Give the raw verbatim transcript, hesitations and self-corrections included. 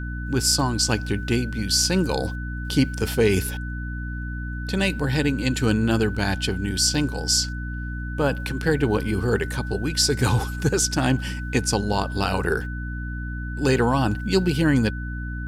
with songs like their debut single, Keep the Faith. Tonight we're heading into another batch of new singles, but compared to what you heard a couple weeks ago, this time it's a lot louder. Later on, you'll be hearing the